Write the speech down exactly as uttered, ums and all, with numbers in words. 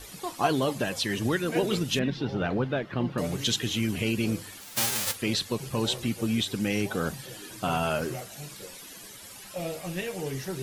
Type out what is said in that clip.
I love that series. Where did, what was the genesis of that? Where did that come from? Was just because you hating Facebook posts people used to make, or... Uh...